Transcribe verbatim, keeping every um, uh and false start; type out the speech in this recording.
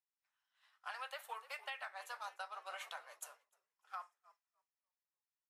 आणि मग ते फोडणीत नाही टाकायचं, भाताबरोबरच टाकायचं. हा